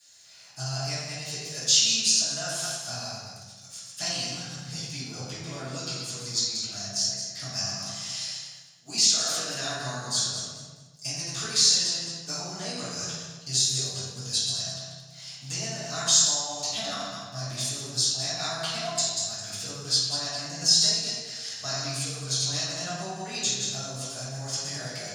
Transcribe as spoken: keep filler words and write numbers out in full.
Uh, and, and if it achieves enough uh, fame, if you will, people are looking for these new plants that come out. We start filling our gardens with them. And then pretty soon, the whole neighborhood is filled with this plant. Then our small town might be filled with this plant. Our counties might be filled with this plant. And then the state might be filled with this plant. And then a whole region of uh, North America